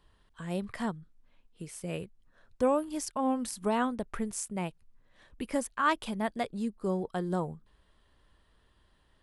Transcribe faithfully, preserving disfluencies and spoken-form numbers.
"I am come," he said, throwing his arms round the prince's neck, "because I cannot let you go alone."